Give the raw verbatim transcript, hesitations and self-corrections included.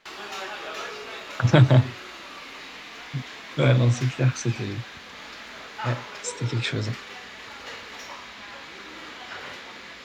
Ouais, non, c'est clair que c'était ouais, c'était quelque chose.